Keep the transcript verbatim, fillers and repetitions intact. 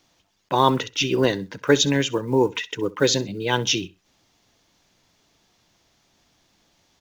bombed Jilin, the prisoners were moved to a prison in Yanji.